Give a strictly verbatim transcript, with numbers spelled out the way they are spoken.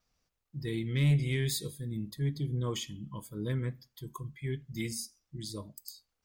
They made use of an intuitive notion of a limit to compute these results.